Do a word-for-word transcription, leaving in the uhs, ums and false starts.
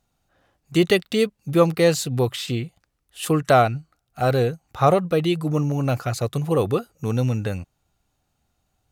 Detective Byomkesh Bakshi, सुल्तान आरो भारत बायदि गुबुन मुंदांखा सावथुनफोरावबो नुनो मोनदों।